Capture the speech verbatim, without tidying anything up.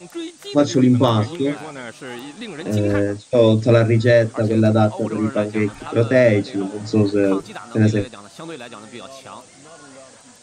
faccio l'impasto, eh, ho tutta la ricetta, quella adatta per i pancake proteici, non so se, se ne sei.